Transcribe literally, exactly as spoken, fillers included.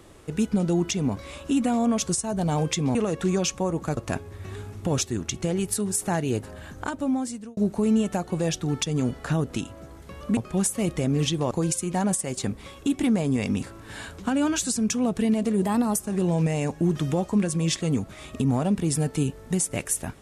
je bitno da učimo i da ono što sada naučimo, bilo je tu još poruka: poštuj učiteljicu, starijeg, a pomozi drugu koji nije tako vešt u učenju kao ti. Postaje temelj života, kojih se i danas sećam i primenjujem ih. Ali ono što sam čula pre nedelju dana ostavilo me u dubokom razmišljanju i moram priznati bez teksta.